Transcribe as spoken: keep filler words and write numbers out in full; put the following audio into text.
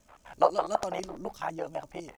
แล้วแล้วตอนนี้ลูกค้าเยอะไหมครับพี่